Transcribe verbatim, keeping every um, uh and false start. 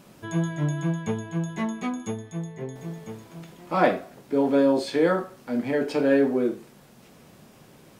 Hi, Bill Vales here. I'm here today with